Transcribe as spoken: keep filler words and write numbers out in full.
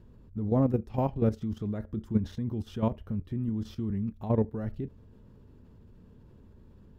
The one at the top lets you select between single shot, continuous shooting, auto bracket,